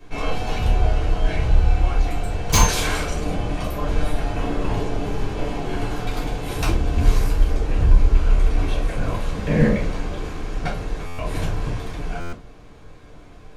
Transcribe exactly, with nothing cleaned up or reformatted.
Alright.